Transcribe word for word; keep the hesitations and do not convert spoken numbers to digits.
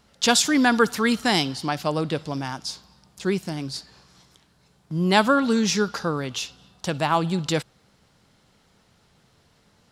Just remember three things, my fellow diplomats. Three things. Never lose your courage to value difference.